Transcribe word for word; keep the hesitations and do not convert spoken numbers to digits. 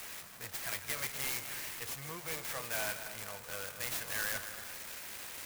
it's kind of gimmicky. It's moving from that, you know, uh, nascent area.